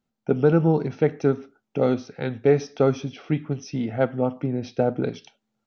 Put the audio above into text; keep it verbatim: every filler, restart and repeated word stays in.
The minimal effective dose and best dosage frequency have not been established.